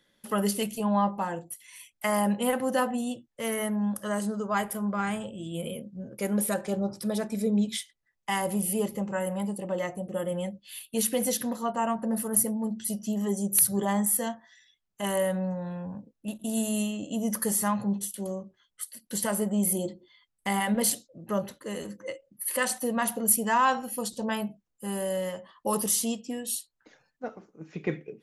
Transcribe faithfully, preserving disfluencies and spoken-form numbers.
Pronto, este aqui é um à parte. Um, em Abu Dhabi, um, aliás, no Dubai também, e eh, quer numa cidade, quer noutra, também já tive amigos a viver temporariamente, a trabalhar temporariamente, e as experiências que me relataram também foram sempre muito positivas e de segurança, um, e, e- e de educação, como tu, tu- tu estás a dizer. Ah, mas pronto, que- que- ficaste mais pela cidade, foste também eh, a outros sítios? Não, fiquei,